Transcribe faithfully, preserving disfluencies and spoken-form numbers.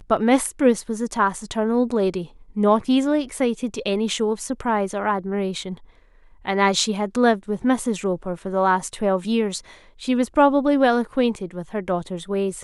But Miss Bruce was a taciturn old lady, not easily excited to any show of surprise or admiration, and as she had lived with Missus Roper for the last twelve years, she was probably well acquainted with her daughter's ways.